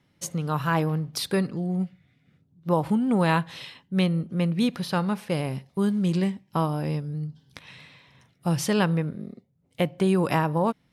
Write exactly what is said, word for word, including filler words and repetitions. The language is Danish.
og har jo en skøn uge, hvor hun nu er, men, men vi er på sommerferie uden Mille, og, øhm, og selvom at det jo er vores